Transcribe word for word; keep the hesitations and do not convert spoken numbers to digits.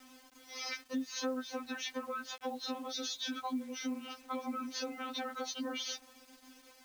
Its service provides also access to the conventional governments and military customers.